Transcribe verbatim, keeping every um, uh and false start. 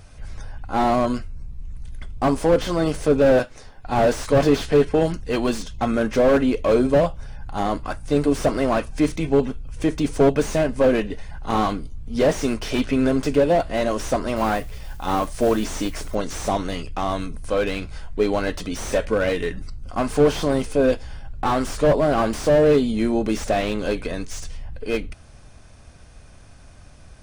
Um, unfortunately for the uh, Scottish people, it was a majority over. Um, I think it was something like fifty-four percent voted um, yes in keeping them together, and it was something like uh, forty-six point something um, voting we wanted to be separated. Unfortunately for um, Scotland, I'm sorry, you will be staying against uh,